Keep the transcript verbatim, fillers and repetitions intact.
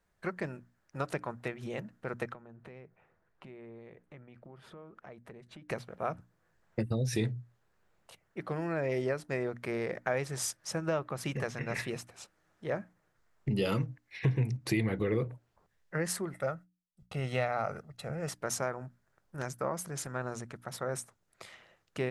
Creo que n- no te conté bien, pero te comenté que en mi curso hay tres chicas, ¿verdad? Ajá, sí. Y con una de ellas me digo que a veces se han dado cositas en las fiestas, ¿ya? Ya. Sí, me acuerdo. Resulta que ya muchas veces pasaron unas dos, tres semanas de que pasó esto.